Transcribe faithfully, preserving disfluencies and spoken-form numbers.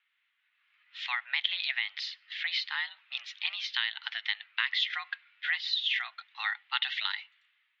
For medley events, freestyle means any style other than backstroke, breaststroke, or butterfly.